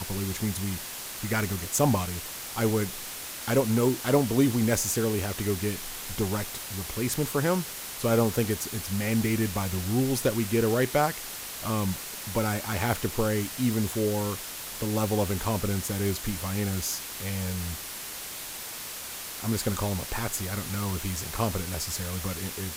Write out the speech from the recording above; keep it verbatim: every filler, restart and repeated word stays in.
properly, which means we, we got to go get somebody. I would, I don't know, I don't believe we necessarily have to go get direct replacement for him. So I don't think it's it's mandated by the rules that we get a right back. Um, but I, I have to pray even for the level of incompetence that is Pete Vagenas, and I'm just going to call him a patsy. I don't know if he's incompetent necessarily, but it, it,